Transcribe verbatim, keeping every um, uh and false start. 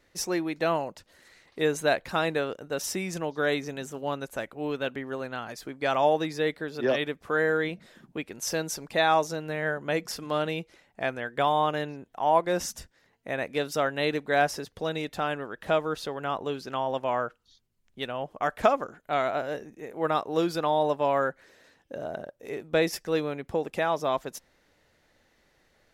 Obviously we don't, is that kind of the seasonal grazing is the one that's like, ooh, that'd be really nice. We've got all these acres of yep. native prairie. We can send some cows in there, make some money, and they're gone in August, and it gives our native grasses plenty of time to recover, so we're not losing all of our, you know, our cover. Uh, we're not losing all of our, uh, it, basically when we pull the cows off, it's